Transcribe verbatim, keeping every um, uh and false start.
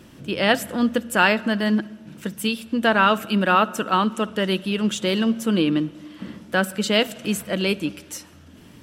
Die Erstunterzeichnenden verzichten darauf, im Rat zur Antwort der Regierung Stellung zu nehmen. Das Geschäft ist erledigt.